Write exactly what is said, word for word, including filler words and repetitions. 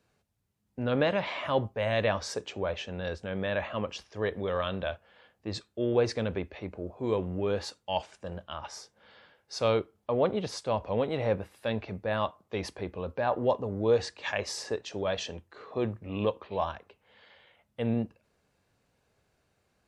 No matter how bad our situation is, no matter how much threat we're under, there's always going to be people who are worse off than us. So I want you to stop. I want you to have a think about these people, about what the worst case situation could look like. And